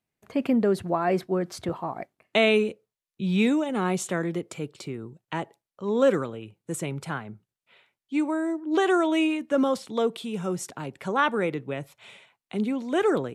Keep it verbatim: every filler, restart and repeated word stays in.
taken those wise words to heart. A, you and I started at Take Two at literally the same time. You were literally the most low-key host I'd collaborated with, and you literally